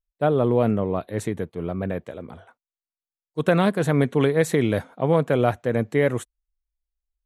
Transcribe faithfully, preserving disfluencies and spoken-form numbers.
tällä luennolla esitetyllä menetelmällä. Kuten aikaisemmin tuli esille, avointen lähteiden tiedustelun